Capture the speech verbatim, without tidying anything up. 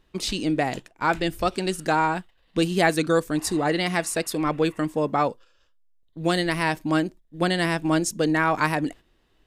I'm cheating back. I've been fucking this guy, but he has a girlfriend too. I didn't have sex with my boyfriend for about one and a half month, one and a half months, but now I have